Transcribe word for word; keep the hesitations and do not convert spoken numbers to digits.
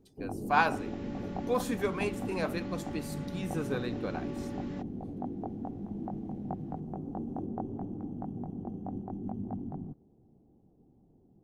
fazem, possivelmente tem a ver com as pesquisas eleitorais.